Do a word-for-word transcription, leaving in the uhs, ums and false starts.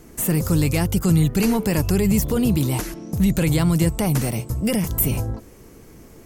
Essere collegati con il primo operatore disponibile. Vi preghiamo di attendere. Grazie.